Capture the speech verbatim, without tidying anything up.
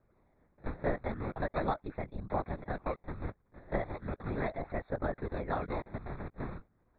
The law is an important effort, uh, not really accessible to the Lord.